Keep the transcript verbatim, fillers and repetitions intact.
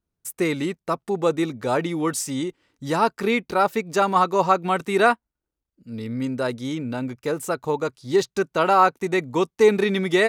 ರಸ್ತೆಲಿ ತಪ್ಪು ಬದಿಲ್ ಗಾಡಿ ಓಡ್ಸಿ ಯಾಕ್ರೀ ಟ್ರಾಫಿಕ್ ಜಾಮ್ ಆಗೋ ಹಾಗ್ ಮಾಡ್ತೀರ? ನಿಮ್ಮಿಂದಾಗಿ ನಂಗ್ ಕೆಲ್ಸಕ್ ಹೋಗಕ್ ಎಷ್ಟ್ ತಡ ಆಗ್ತಿದೆ ಗೊತ್ತೇನ್ರಿ ನಿಮ್ಗೆ?